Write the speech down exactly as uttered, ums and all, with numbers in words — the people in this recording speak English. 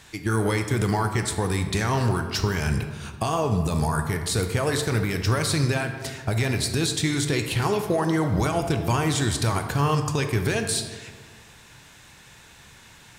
your way through the markets for the downward trend of the market. So Kelly's going to be addressing that. Again, it's this Tuesday, California Wealth Advisors dot com. Click events.